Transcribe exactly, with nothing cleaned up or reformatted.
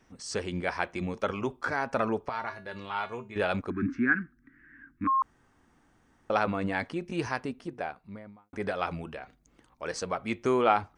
sehingga hatimu terluka terlalu parah dan larut di dalam kebencian, telah menyakiti hati kita memang tidaklah mudah. Oleh sebab itulah